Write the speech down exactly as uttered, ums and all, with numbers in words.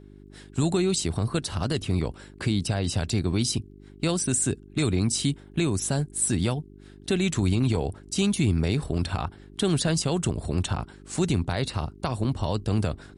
如果有喜欢喝茶的听友，可以加一下这个微信一四四六零七六三四一，这里主营有金骏梅红茶、正山小种红茶、福鼎白茶、大红袍等等